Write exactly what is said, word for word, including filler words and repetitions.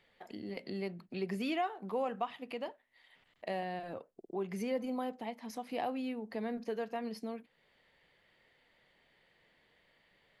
ل- ل- لجزيرة جوه البحر كده. آه، والجزيرة دي المية بتاعتها صافية قوي، وكمان بتقدر تعمل سنورك.